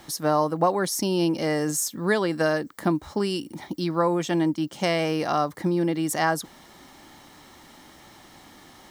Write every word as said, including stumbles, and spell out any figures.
What we're seeing is really the complete erosion and decay of communities as